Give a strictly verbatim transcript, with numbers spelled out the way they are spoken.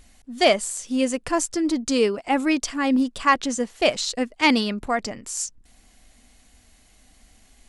This he is accustomed to do every time he catches a fish of any importance.